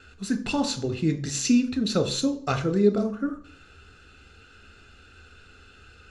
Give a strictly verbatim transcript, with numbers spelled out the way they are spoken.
Was it possible he had deceived himself so utterly about her?